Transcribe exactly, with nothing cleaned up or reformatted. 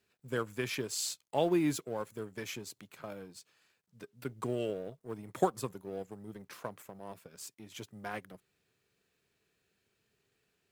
they're vicious always, or if they're vicious because the, the goal or the importance of the goal of removing Trump from office is just magnified.